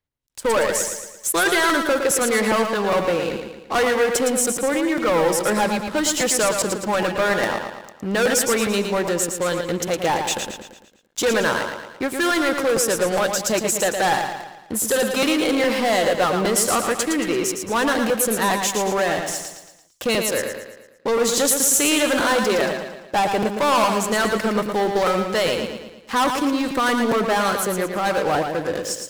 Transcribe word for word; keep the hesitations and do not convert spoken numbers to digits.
Taurus. Slow down and focus on your health and well-being. Are your routines supporting your goals, or have you pushed yourself to the point of burnout? Notice where you need more discipline and take action. Gemini. You're feeling reclusive and want to take a step back. Instead of getting in your head about missed opportunities, why not get some actual rest? Cancer. What was just the seed of an idea back in the fall has now become a full-blown thing. How can you find more balance in your private life for this?